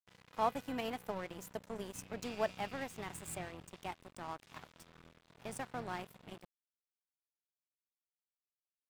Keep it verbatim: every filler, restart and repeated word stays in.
Call the humane authorities, the police, or do whatever is necessary to get the dog out. His or her life may